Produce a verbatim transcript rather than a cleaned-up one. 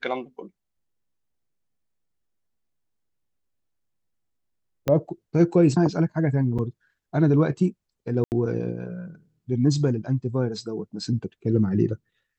الكلام ده كله. طيب طيب كويس، انا هسألك حاجة تانية برضه. انا دلوقتي لو آه، بالنسبة للانتي فيروس دوت مثلا انت بتتكلم عليه ده،